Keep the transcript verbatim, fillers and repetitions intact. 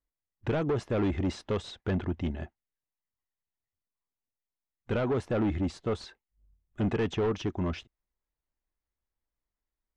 Dragostea lui Hristos pentru tine. Dragostea lui Hristos întrece orice cunoștință.